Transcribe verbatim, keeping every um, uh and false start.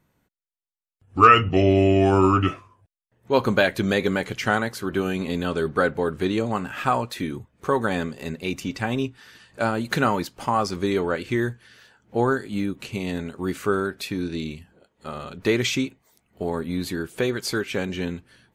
Breadboard. Welcome back to Mega Mechatronics. We're doing another breadboard video on how to program an ATtiny. Uh, you can always pause the video right here, or you can refer to the uh, data sheet, or use your favorite search engine